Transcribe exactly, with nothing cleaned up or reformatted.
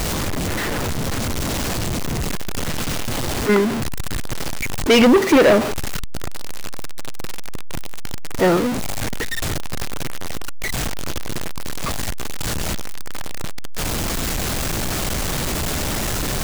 امم بيجيبوه كتير اوي. اه